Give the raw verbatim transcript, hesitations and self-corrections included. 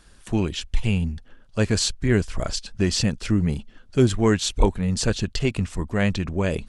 Foolish pain, like a spear thrust, they sent through me, those words spoken in such a taken-for-granted way.